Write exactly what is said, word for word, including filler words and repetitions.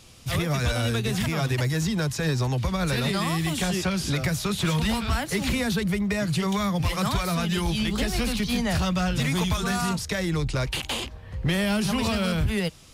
Écrire, ah ouais, à, des écrire à des magazines, hein, tu sais, ils en ont pas mal. Les, les, les cassos, les cassos, tu leur dis. Écris à Jacques Weinberg, tu vas voir, on parlera non, de toi à la radio. Les, les cassos que tu te trimbales. Dis-lui qu'on parle d'Azim Sky, l'autre là. Mais un jour. Non, mais